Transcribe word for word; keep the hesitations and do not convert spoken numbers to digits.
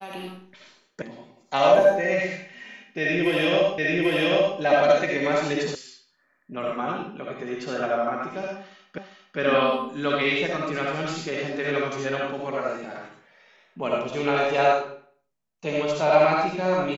Ahora te, te digo yo, te digo yo la parte que más le he hecho es normal, lo que te he dicho de la gramática, pero lo que hice a continuación sí que hay gente que lo considera un poco radical. Bueno, pues yo una vez ya tengo esta gramática,